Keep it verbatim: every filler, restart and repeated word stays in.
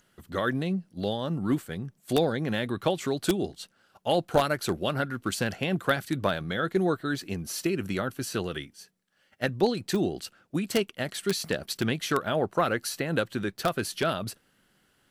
gardening, lawn, roofing, flooring, and agricultural tools. All products are one hundred percent handcrafted by American workers in state-of-the-art facilities. At Bully Tools, we take extra steps to make sure our products stand up to the toughest jobs